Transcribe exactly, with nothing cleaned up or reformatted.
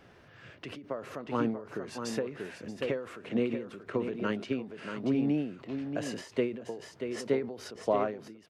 To keep our frontline workers safe and care for Canadians with COVID nineteen, we need a sustainable, stable supply of these